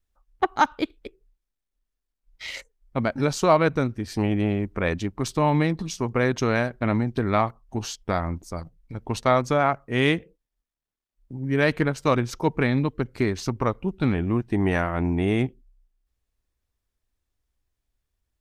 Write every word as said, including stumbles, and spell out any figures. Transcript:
Vabbè, la Soave ha tantissimi pregi. In questo momento il suo pregio è veramente la costanza. La costanza, e direi che la sto riscoprendo perché soprattutto negli ultimi anni